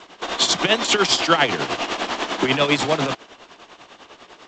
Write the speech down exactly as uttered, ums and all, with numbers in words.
Spencer Strider. We know he's one of the